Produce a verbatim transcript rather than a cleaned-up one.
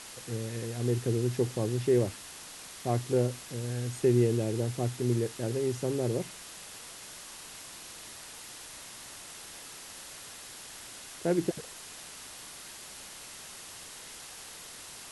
E, Amerika'da da çok fazla şey var. Farklı e, seviyelerden, farklı milletlerden insanlar var. Tabii tabii.